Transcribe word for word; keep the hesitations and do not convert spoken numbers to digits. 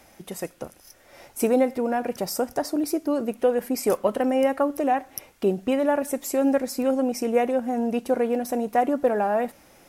dicho sector. Si bien el tribunal rechazó esta solicitud, dictó de oficio otra medida cautelar que impide la recepción de residuos domiciliarios en dicho relleno sanitario, pero a la vez